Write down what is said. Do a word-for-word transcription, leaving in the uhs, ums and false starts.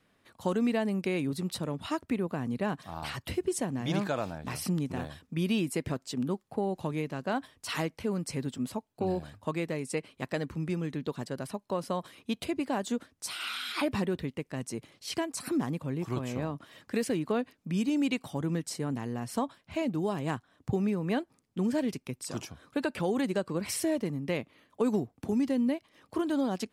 거름이라는 게 요즘처럼 화학 비료가 아니라 아, 다 퇴비잖아요. 미리 깔아놔야죠. 맞습니다. 네. 미리 이제 볏짚 놓고 거기에다가 잘 태운 재도 좀 섞고 네. 거기에다 이제 약간의 분비물들도 가져다 섞어서 이 퇴비가 아주 잘 발효될 때까지 시간 참 많이 걸릴 그렇죠. 거예요. 그래서 이걸 미리미리 거름을 지어 날라서 해 놓아야 봄이 오면 농사를 짓겠죠. 그렇죠. 그러니까 겨울에 네가 그걸 했어야 되는데 어이구 봄이 됐네? 그런데 넌 아직